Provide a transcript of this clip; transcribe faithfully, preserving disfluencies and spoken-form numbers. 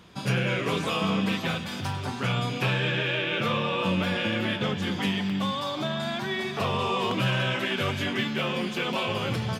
Pharaoh's army got surrounded. Oh, Mary, don't you weep. Oh, Mary, oh, Mary, don't you weep, don't you mourn.